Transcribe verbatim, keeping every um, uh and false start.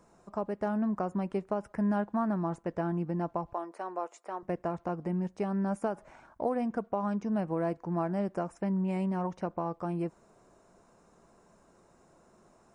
Քաղաքապետարանում կազմակերպված քննարկմանը մարզպետարանի բնապահպանության վարչության պետ Արտակ Դեմիրճյանն ասաց, օրենքը պահանջում է, որ այդ գումարները ծախսվեն միայն առողջապահական և